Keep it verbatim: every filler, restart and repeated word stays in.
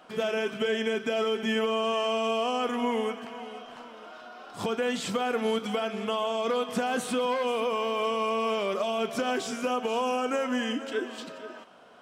درت بین در و دیوار بود، خودش فرمود و نار و تسور آتش زبانه میکشت.